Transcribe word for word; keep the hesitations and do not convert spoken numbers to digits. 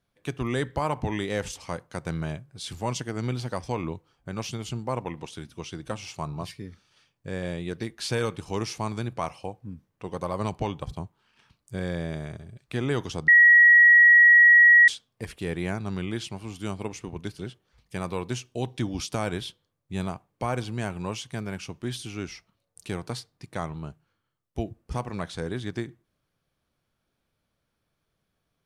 Και του λέει πάρα πολύ εύστοχα κατ' εμέ. Συμφώνησα και δεν μίλησα καθόλου. Ενώ συνήθως είμαι πάρα πολύ υποστηρικτικός, ειδικά στους φαν μας. Ε, γιατί ξέρω ότι χωρίς τους φαν δεν υπάρχω. Mm. Το καταλαβαίνω απόλυτα αυτό. Ε, και λέει ο Κωνσταντίνος, ευκαιρία να μιλήσεις με αυτούς τους δύο ανθρώπους που υποτίθετες και να το ρωτήσεις ό,τι γουστάρεις για να πάρεις μια γνώση και να την εξοπλίσεις στη ζωή σου. Και ρωτάς τι κάνουμε. Που θα πρέπει να ξέρεις, γιατί